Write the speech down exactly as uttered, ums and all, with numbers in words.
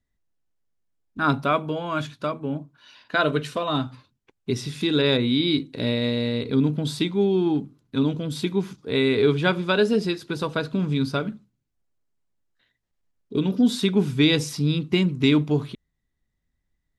Ah, tá bom, acho que tá bom. Cara, eu vou te falar, esse filé aí, é, eu não consigo, eu não consigo, é, eu já vi várias receitas que o pessoal faz com vinho, sabe? Eu não consigo ver assim, entender o porquê.